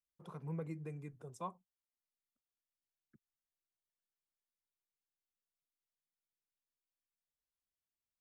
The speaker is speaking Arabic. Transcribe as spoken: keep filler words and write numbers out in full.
كانت مهمه جدا جدا، صح؟